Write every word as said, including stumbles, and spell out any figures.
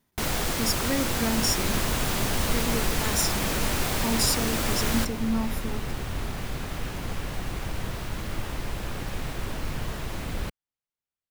His great-grandson, Eliot Astley, also represented Norfolk.